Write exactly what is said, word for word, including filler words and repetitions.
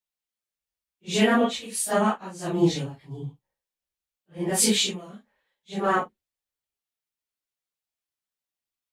Žena mlčky vstala a zamířila k ní. Linda si všimla, že má